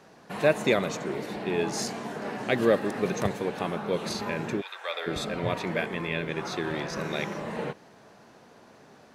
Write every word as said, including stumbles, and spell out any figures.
That's the honest truth, is I grew up with a trunk full of comic books and two older brothers and watching Batman the Animated Series, and like